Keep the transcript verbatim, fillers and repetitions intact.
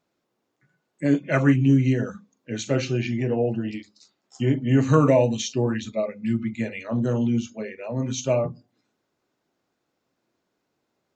every new year, especially as you get older. You, you, you've heard all the stories about a new beginning. I'm going to lose weight. I'm going to stop.